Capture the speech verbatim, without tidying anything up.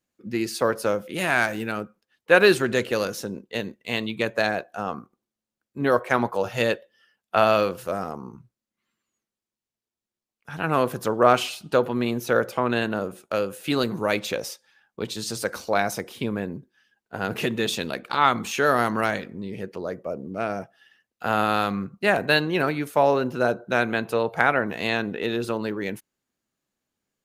these sorts of, yeah, you know, that is ridiculous. And, and, and you get that um, neurochemical hit of, um, I don't know if it's a rush, dopamine, serotonin of, of feeling righteous, which is just a classic human uh, condition. Like, I'm sure I'm right. And you hit the like button. Uh, um, yeah, then, you know, you fall into that, that mental pattern, and it is only reinforced.